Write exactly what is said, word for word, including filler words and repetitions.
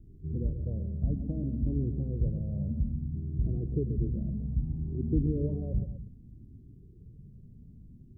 to that point. I tried it so many times on my own, and I couldn't do that. It took me a while.